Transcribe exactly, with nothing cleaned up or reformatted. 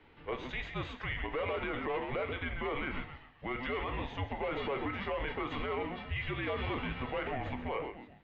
A ceaseless stream of Allied aircraft landed in Berlin, where Germans, supervised by British Army personnel, eagerly unloaded the vital supplies.